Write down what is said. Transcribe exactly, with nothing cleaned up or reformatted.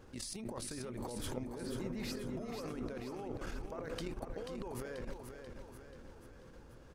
e cinco a seis helicópteros como esse e distribua no interior para que, quando houver